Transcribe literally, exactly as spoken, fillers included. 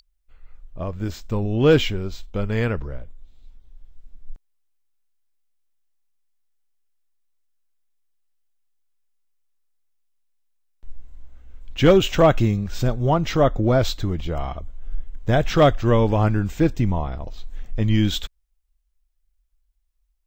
of this delicious banana bread. Joe's Trucking sent one truck west to a job. That truck drove one hundred fifty miles and used